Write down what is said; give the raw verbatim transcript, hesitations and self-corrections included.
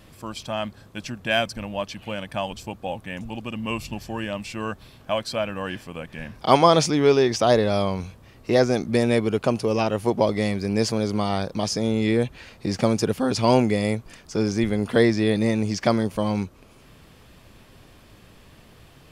First time that your dad's going to watch you play in a college football game. A little bit emotional for you, I'm sure. How excited are you for that game? I'm honestly really excited. Um, he hasn't been able to come to a lot of football games, and this one is my, my senior year. He's coming to the first home game, so it's even crazier. And then he's coming from